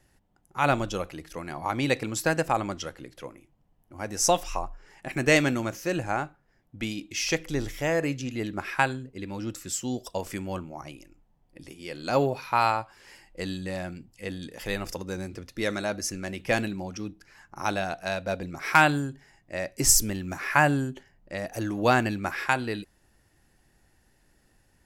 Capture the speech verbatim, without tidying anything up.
على متجرك الإلكتروني أو عميلك المستهدف على متجرك الإلكتروني. وهذه الصفحة إحنا دائما نمثلها بالشكل الخارجي للمحل اللي موجود في سوق أو في مول معين، اللي هي اللوحة، ال خلينا نفترض ان انت بتبيع ملابس، المانيكان الموجود على باب المحل، اسم المحل، الوان المحل.